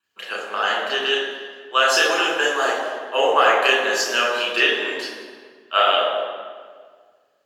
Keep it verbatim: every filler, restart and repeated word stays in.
Have minded it less, it would have been like, "Oh my goodness, no, he didn't." Uh